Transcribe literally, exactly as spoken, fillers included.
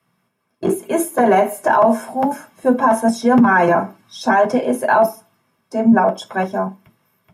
Dies ist der letzte Aufruf für Passagier Meier. Schalte es aus dem Lautsprecher.